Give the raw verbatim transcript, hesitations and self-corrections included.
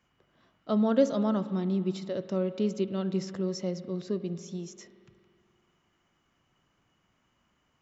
A modest amount of money which the authorities did not disclose has also been seized.